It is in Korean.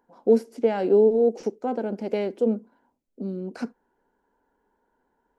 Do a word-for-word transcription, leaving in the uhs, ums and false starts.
오스트리아 요 국가들은 되게 좀 음 각